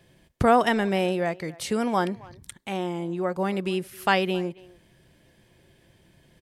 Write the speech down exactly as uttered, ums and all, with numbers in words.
pro M M A record two and one, and you are going to be fighting